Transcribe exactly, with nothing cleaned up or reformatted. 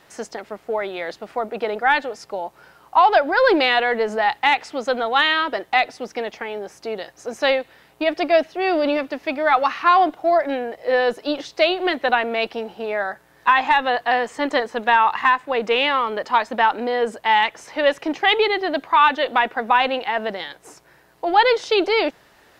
assistant for four years before beginning graduate school. All that really mattered is that X was in the lab and X was going to train the students. And so you have to go through and you have to figure out, well, how important is each statement that I'm making here? I have a, a sentence about halfway down that talks about Miz X, who has contributed to the project by providing evidence. Well, what did she do?